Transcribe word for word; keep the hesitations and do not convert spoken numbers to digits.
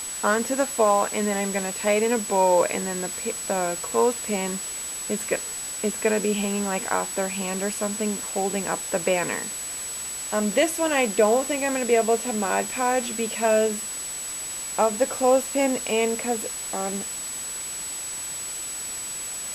onto the foil, and then I'm going to tie it in a bow, and then the, the clothespin is good. It's going to be hanging like off their hand or something, holding up the banner. Um, this one I don't think I'm going to be able to Mod Podge because of the clothespin and because um,